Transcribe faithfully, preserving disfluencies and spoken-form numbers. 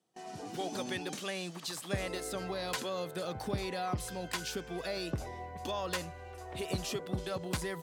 Woke up in the plane, we just landed somewhere above the equator. I'm smoking triple A, ballin', hitting triple doubles every